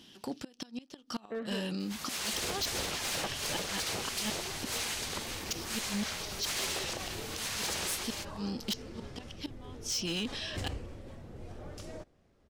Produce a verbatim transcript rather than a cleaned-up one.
Kupy to nie tylko um, koszty, ale jest um, takich emocji,